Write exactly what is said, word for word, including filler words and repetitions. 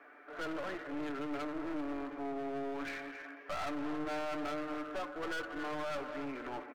كالعهن المنفوش فأما من ثقلت موازينه